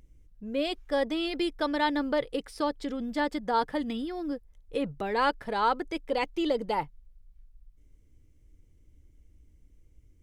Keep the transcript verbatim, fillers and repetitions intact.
में कदें बी कमरा नंबर इक सौ चरुंजा च दाखल नेईं होङ। एह् बड़ा खराब ते करैह्ती लगदा ऐ।